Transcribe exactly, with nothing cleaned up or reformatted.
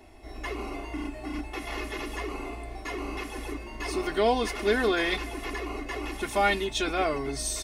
So the goal is clearly to find each of those.